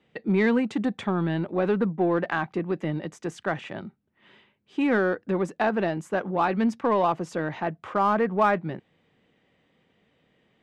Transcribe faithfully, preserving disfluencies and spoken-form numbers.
merely to determine whether the board acted within its discretion. Here, there was evidence that Weidman's parole officer had prodded Weidman